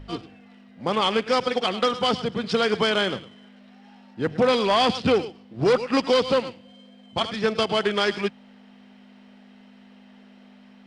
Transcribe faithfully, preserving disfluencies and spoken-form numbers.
మన అనకాపల్లికి ఒక under pass తెప్పించలేకపోయారు ఆయన. ఎప్పుడో లాస్ట్ ఓట్ల కోసం భారతీయ జనతా పార్టీ నాయకులు